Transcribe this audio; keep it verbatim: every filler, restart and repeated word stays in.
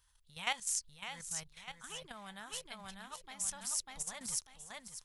Yes, yes, yes. I know enough. I know enough. Myself splendid, splendid.